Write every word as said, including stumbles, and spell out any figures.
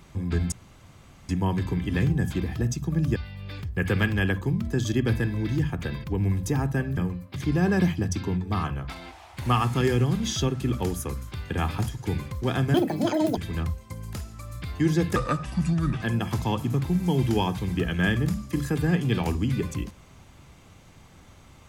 بانضمامكم إلينا في رحلتكم اليوم. نتمنى لكم تجربة مريحة وممتعة خلال رحلتكم معنا. مع طيران الشرق الأوسط، راحتكم وأمانكم. يرجى التأكد من أن حقائبكم موضوعة بأمان في الخزائن العلوية.